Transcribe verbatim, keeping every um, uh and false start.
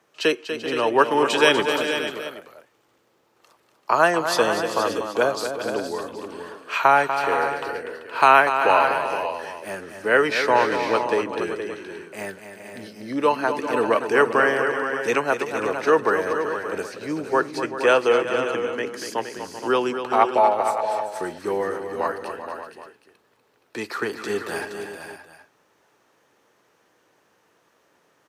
You know, working with just anybody. I am saying find the best in the world, high character, high quality, and very strong in what they do. And you don't have to interrupt their brand, they don't have to interrupt your brand, but if you work together, you can make something really pop off for your market. Big Crit did that.